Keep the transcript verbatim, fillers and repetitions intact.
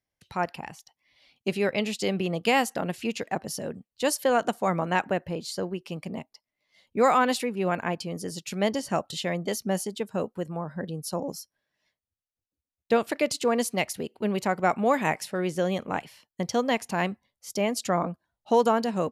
podcast. If you're interested in being a guest on a future episode, just fill out the form on that webpage so we can connect. Your honest review on iTunes is a tremendous help to sharing this message of hope with more hurting souls. Don't forget to join us next week when we talk about more hacks for a resilient life. Until next time, stand strong, hold on to hope,